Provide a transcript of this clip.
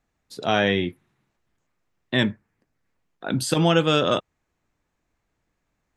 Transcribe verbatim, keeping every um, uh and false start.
I am I'm somewhat of a